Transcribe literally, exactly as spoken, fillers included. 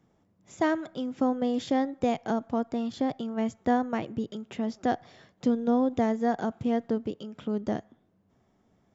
some information that a potential investor might be interested to know doesn't appear to be included